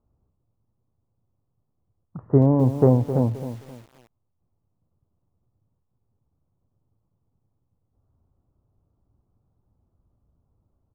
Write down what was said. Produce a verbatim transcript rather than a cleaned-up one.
Sim, sim, sim.